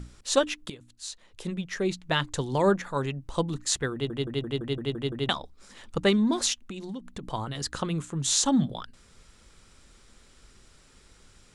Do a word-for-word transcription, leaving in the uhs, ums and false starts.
Such gifts can be traced back to large-hearted, public-spirited but they must be looked upon as coming from someone